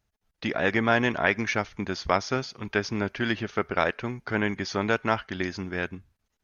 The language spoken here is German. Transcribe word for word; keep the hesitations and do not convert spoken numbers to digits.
Die allgemeinen Eigenschaften des Wassers und dessen natürliche Verbreitung können gesondert nachgelesen werden.